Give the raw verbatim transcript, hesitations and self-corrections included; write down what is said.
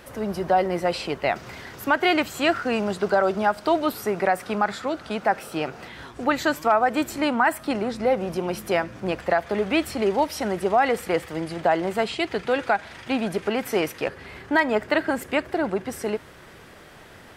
индивидуальной защиты. Смотрели всех и междугородние автобусы, и городские маршрутки, и такси. У большинства водителей маски лишь для видимости. Некоторые автолюбители и вовсе надевали средства индивидуальной защиты только при виде полицейских. На некоторых инспекторы выписали